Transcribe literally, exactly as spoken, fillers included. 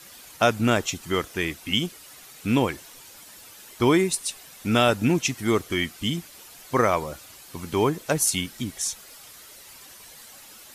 одна четвертая π – ноль, то есть на одну четвертую π вправо вдоль оси х.